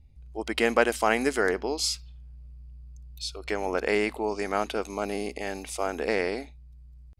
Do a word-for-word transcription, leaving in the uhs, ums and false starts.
we'll begin by defining the variables. So again, we'll let A equal the amount of money in Fund A.